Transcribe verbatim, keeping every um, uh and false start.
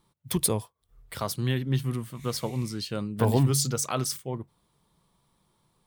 Tut's auch. Krass, mir, mich würde das verunsichern, wenn Warum? ich wüsste, dass alles vorge...